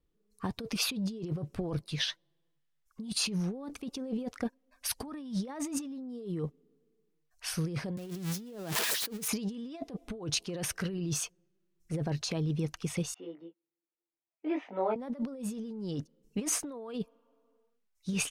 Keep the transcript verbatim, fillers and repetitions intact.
а то ты все дерево портишь». «Ничего», — ответила ветка, — «скоро и я зазеленею». «Слыханное ли дело, чтобы среди лета почки раскрылись?» — заворчали ветки соседей. «Весной надо было зеленеть, весной». «Если